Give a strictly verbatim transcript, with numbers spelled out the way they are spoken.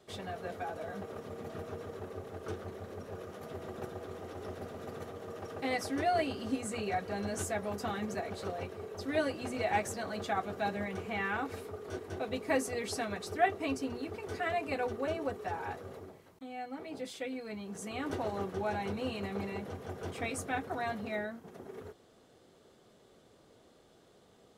of the feather. And it's really easy, I've done this several times actually, it's really easy to accidentally chop a feather in half, but because there's so much thread painting, you can kind of get away with that. And let me just show you an example of what I mean. I'm going to trace back around here.